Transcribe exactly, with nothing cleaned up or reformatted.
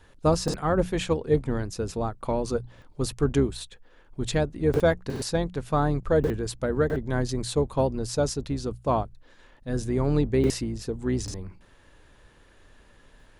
Thus an artificial ignorance, as Locke calls it, was produced, which had the effect of sanctifying prejudice by recognizing so-called necessities of thought as the only bases of reasoning.